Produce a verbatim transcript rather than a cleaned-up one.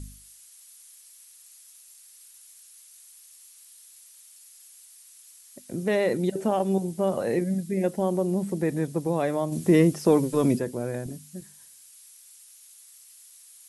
Ve yatağımızda, evimizin yatağında nasıl delirdi bu hayvan diye hiç sorgulamayacaklar yani.